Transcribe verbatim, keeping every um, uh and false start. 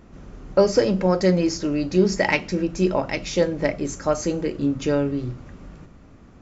Also important is to reduce the activity or action that is causing the injury.